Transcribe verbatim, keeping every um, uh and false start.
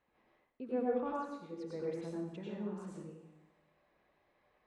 If your prostitute is greater sun of generosity,